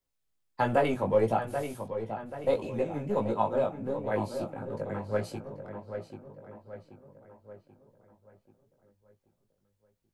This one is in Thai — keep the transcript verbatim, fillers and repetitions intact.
ทันใต้ดินของบริษัทใต้ดินของบริษัทเอ๊ะอีกเรื่องหนึ่งที่ผมนึกออกก็แบบเรื่องไวชิปนะจะเป็นไวชิปไวชิปไวชิป